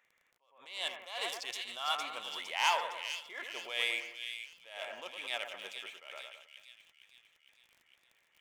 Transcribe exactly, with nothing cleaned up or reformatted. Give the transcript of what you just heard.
But man, that is just not even reality. Here's the way that looking at it from this perspective.